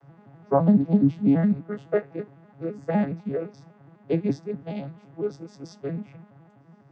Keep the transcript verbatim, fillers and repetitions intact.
From an engineering perspective, the Fanatiot's biggest advantage was the suspension.